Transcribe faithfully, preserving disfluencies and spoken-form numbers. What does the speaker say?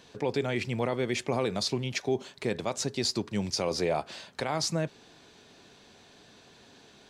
Teploty na jižní Moravě vyšplhaly na sluníčku ke dvaceti stupňům Celsia. Krásné